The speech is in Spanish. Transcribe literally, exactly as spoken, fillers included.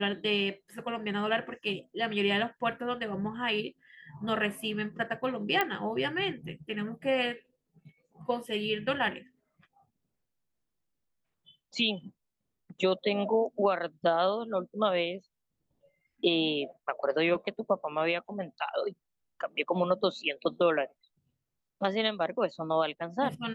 de peso colombiano a dólar porque la mayoría de los puertos donde vamos a ir no reciben plata colombiana, obviamente. Tenemos que conseguir dólares. Sí, yo tengo guardado la última vez, eh, me acuerdo yo que tu papá me había comentado y cambié como unos doscientos dólares. Mas, sin embargo, eso no va a alcanzar. Eso,